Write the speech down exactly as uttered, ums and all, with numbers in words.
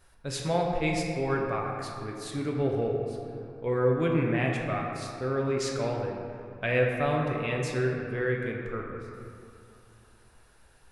A small pasteboard box with suitable holes, or a wooden matchbox thoroughly scalded, I have found to answer a very good purpose.